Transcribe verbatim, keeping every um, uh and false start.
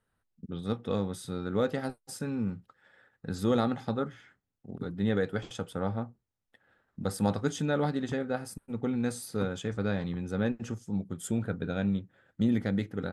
بالظبط اه. بس دلوقتي حاسس ان الذوق العام انحدر والدنيا بقت وحشه بصراحه. بس ما اعتقدش ان انا لوحدي اللي شايف ده، حاسس ان كل الناس شايفه ده. يعني من زمان شوف ام كلثوم كانت بتغني، مين اللي كان بيكتب